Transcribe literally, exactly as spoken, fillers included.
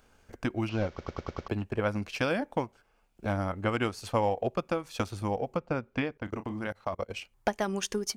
Ты уже не привязан к человеку, говорю со своего опыта, все со своего опыта, ты это, грубо говоря, хаваешь. Потому что у тебя